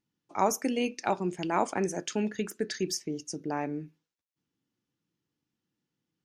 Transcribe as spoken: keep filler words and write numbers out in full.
Ausgelegt, auch im Verlauf eines Atomkriegs betriebsfähig zu bleiben.